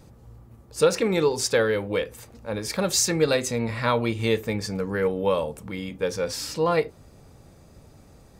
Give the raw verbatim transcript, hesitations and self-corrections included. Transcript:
So that's giving you a little stereo width, and it's kind of simulating how we hear things in the real world. We, there's a slight